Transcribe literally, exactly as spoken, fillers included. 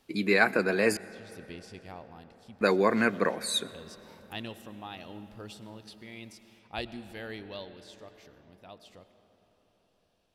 ideata da Les da Warner Bros. I know from my own personal experience, I do very well with structure, and without structure